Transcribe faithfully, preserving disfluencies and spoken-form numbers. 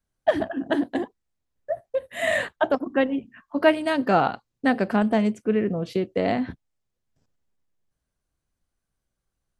あと他に、他になんか、なんか簡単に作れるの教えて。